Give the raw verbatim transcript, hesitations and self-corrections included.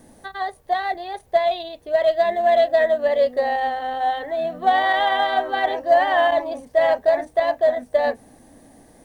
Stadi state vargan vargan vargan iva vargan istakar stakar stak